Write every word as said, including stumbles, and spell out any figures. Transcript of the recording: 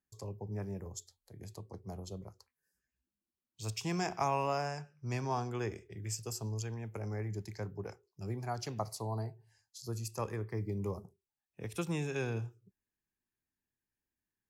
dostal poměrně dost, takže to pojďme rozebrat. Začněme ale mimo Anglii, i když se to samozřejmě Premier League dotýkat bude. Novým hráčem Barcelony se totiž stal Ilkay Gündoğan. Jak to zní,